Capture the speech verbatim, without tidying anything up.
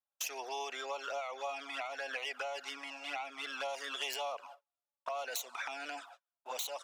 الشهور والأعوام على العباد من نعم الله الغزار. قال سبحانه: وسخر